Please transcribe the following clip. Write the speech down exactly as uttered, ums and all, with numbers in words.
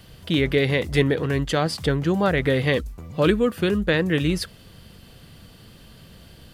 किए गए हैं, जिनमें उनचास जंगजू मारे गए हैं। Hollywood film pan release